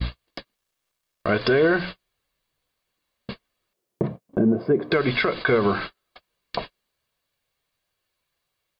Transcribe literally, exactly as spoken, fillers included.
right there, and the six thirty truck cover.